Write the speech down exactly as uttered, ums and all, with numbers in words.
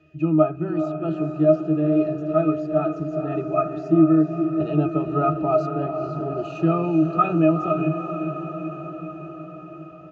Joined by a very special guest today as Tyler Scott, Cincinnati wide receiver and N F L draft prospect, is on the show. Tyler, man, what's up, man?